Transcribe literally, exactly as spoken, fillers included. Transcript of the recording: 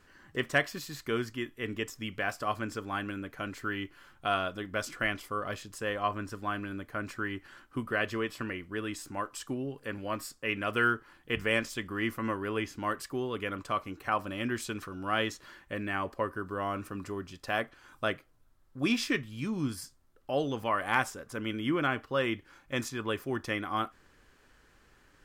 If Texas just goes get and gets the best offensive lineman in the country, uh, the best transfer, I should say, offensive lineman in the country, who graduates from a really smart school and wants another advanced degree from a really smart school, again, I'm talking Calvin Anderson from Rice and now Parker Braun from Georgia Tech, like, we should use all of our assets. I mean, you and I played N C double A fourteen on